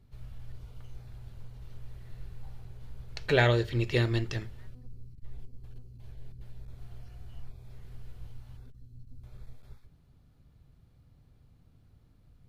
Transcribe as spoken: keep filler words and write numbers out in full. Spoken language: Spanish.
Claro, definitivamente.